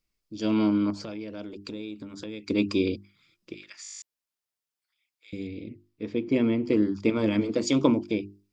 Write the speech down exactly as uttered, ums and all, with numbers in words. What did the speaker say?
Yo no, no sabía darle crédito, no sabía creer que, que era así. Eh, efectivamente el tema de la alimentación como que